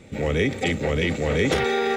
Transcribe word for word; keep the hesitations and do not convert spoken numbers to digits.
one eight eight one eight one eight.